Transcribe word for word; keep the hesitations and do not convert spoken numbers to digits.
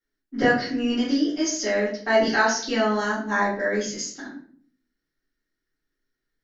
The community is served by the Osceola Library System.